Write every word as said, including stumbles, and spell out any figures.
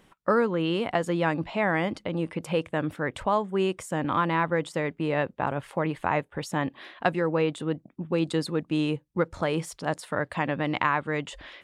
early as a young parent, and you could take them for twelve weeks, and on average there'd be a, about a forty-five percent of your wage would wages would be replaced. That's for kind of an average